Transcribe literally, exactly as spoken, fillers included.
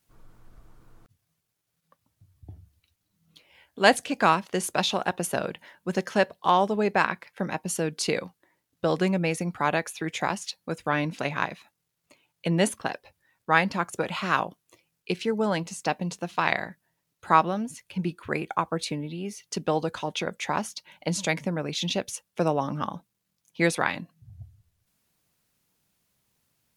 Let's kick off this special episode with a clip all the way back from episode two, Building Amazing Products Through Trust with Ryan Flahive. In this clip, Ryan talks about how, if you're willing to step into the fire, problems can be great opportunities to build a culture of trust and strengthen relationships for the long haul. Here's Ryan.